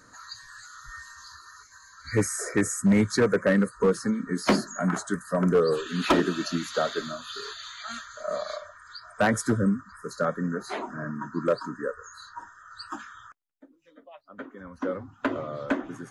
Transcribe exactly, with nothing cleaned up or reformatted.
his his nature, the kind of person, is understood from the initiative which he started now. So, uh, thanks to him for starting this, and good luck to the others. Andarki namaskaram. Uh, this is